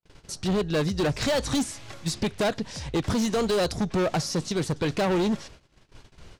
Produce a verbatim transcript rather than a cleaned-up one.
inspirée de la vie de la créatrice du spectacle et présidente de la troupe associative. Elle s'appelle Caroline.